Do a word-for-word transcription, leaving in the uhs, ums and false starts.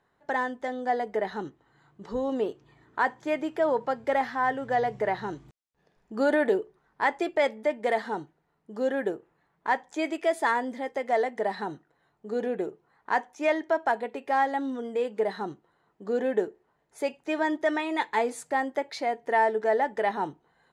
ప్రాంతం గల గ్రహం భూమి. అత్యధిక ఉపగ్రహాలు గల గ్రహం గురుడు. అతి పెద్ద గ్రహం గురుడు. అత్యధిక సాంద్రత గల గ్రహం గురుడు. అత్యల్ప పగటికాలం ఉండే గ్రహం గురుడు. శక్తివంతమైన అయస్కాంత క్షేత్రాలు గల గ్రహం